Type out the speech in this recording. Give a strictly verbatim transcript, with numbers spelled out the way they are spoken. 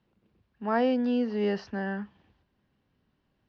майя неизвестная